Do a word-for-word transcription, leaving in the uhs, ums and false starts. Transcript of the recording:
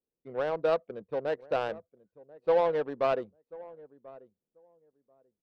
Roundup, and until next time, so long, everybody. So long, everybody. So long, everybody.